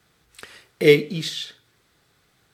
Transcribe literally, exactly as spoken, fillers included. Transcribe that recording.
eïs